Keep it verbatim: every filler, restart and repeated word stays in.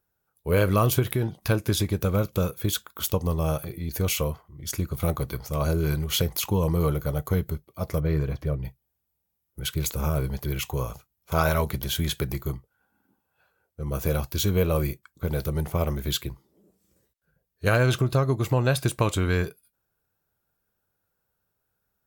Og ef Landsvirkjun teldi sig geta verndað fiskstofnana í Þjórsá í slíkum framkvæmdum, þá hefðu þið nú seint skoðað möguleikann að kaupa upp alla veiðirétt í ánni. Mér skilst að það hefði myndi verið skoðað. Það er ágætis vísbendingum um að þeir átti sig vel á því hvernig þetta mun fara með fiskinn. Já, ef við skulum taka okkur smá nestispásu við